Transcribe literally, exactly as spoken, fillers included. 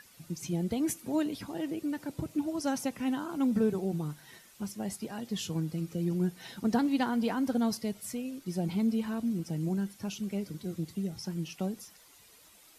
Lucian, denkst wohl, ich heul wegen einer kaputten Hose, hast ja keine Ahnung, blöde Oma. Was weiß die Alte schon, denkt der Junge. Und dann wieder an die anderen aus der C, die sein Handy haben und sein Monatstaschengeld und irgendwie auch seinen Stolz.